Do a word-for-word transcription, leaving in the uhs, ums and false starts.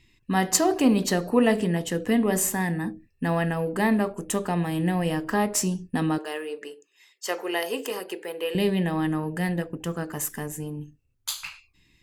Matoke ni chakula kinachopendwa sana na Wanauganda kutoka maeneo ya kati na magharibi. Chakula hiki hakipendelewi na Wanauganda kutoka kaskazini.